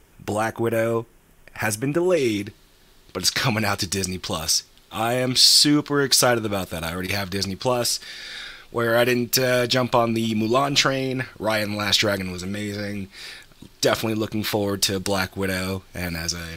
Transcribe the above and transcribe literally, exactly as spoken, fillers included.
Black Widow has been delayed, but it's coming out to Disney Plus. I am super excited about that. I already have Disney Plus, where I didn't uh, jump on the Mulan train. Raya and the Last Dragon was amazing. Definitely looking forward to Black Widow, and as a